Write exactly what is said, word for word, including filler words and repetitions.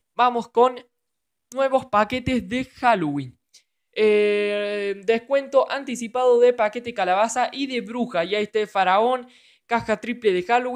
Vamos con nuevos paquetes de Halloween. Eh, descuento anticipado de paquete calabaza y de bruja. Y ahí está el faraón, caja triple de Halloween.